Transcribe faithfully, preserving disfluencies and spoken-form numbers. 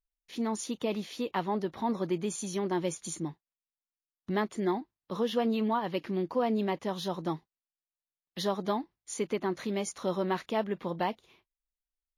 financiers qualifiés avant de prendre des décisions d'investissement. Maintenant, rejoignez-moi avec mon co-animateur Jordan. Jordan, c'était un trimestre remarquable pour B A C.